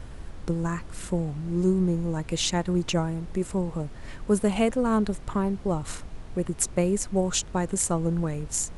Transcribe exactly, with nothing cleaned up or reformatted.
black form looming like a shadowy giant before her was the headland of Pine Bluff, with its base washed by the sullen waves.